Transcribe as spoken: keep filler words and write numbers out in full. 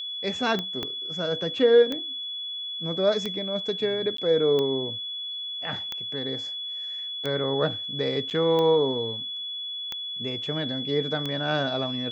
Exacto, o sea, está chévere. No te voy a decir que no está chévere, pero... Ah, qué pereza. Pero bueno, de hecho, de hecho me tengo que ir también a, a la universidad.